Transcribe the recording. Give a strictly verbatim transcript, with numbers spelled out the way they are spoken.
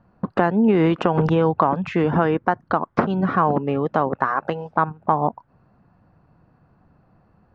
緊雨仲要趕住去北角天后廟道打乒乓波